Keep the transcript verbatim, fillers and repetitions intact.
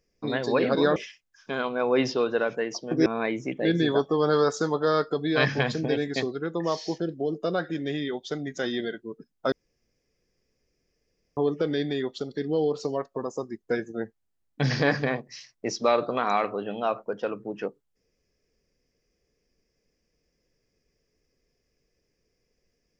मैं नीचे की वही बोल हरियाणा। हाँ, मैं वही सोच रहा था, इसमें भी हाँ इजी था, नहीं इजी नहीं, वो था। तो मैंने वैसे मगा, कभी आप ऑप्शन देने की सोच रहे हो तो मैं आपको फिर बोलता ना कि नहीं ऑप्शन नहीं चाहिए मेरे को, अगर बोलता नहीं नहीं ऑप्शन, फिर वो और स्मार्ट थोड़ा सा दिखता है इसमें। इस बार तो मैं हार्ड पूछूंगा आपको, चलो पूछो।